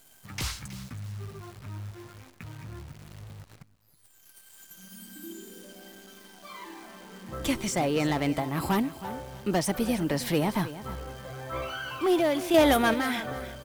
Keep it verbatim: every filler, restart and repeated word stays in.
¿Qué haces ahí en la ventana, Juan? Vas a pillar un resfriado. Miro el cielo, mamá.